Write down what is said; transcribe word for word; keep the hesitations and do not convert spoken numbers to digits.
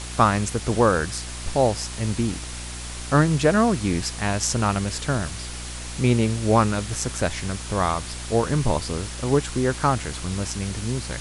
finds that the words pulse and beat are in general use as synonymous terms, meaning one of the succession of throbs or impulses of which we are conscious when listening to music.